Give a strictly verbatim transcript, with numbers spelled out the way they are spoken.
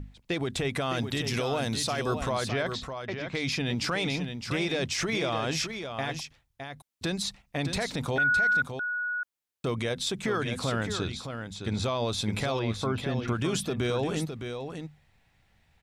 They would take on would digital, take on and, digital cyber and projects, cyber projects, education and training, and training data triage, data triage acceptance, and technical and technical. So get security, so get clearances. security clearances. Gonzalez and Gonzalez Kelly first and Kelly introduced, first the, bill introduced in the bill in